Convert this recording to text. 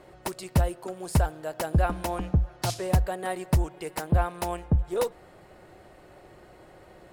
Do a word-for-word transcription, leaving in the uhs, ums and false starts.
kuti kaiko musanga kangamon ape akanali kute kangamon yo